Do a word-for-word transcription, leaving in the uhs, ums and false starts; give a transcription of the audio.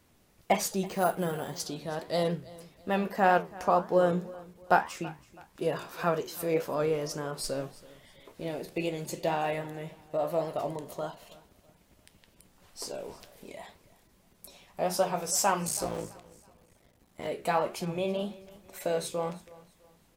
S D card, no, not S D card, um, memory card problem, battery, yeah, I've had it three or four years now, so, you know, it's beginning to die on me, but I've only got a month left, so, yeah. I also have a Samsung uh, Galaxy Mini, the first one,